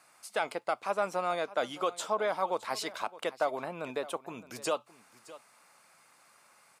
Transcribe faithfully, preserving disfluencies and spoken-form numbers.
치지 않겠다, 파산 선언하겠다, 이거 철회하고 다시 갚겠다고는 했는데 조금 늦었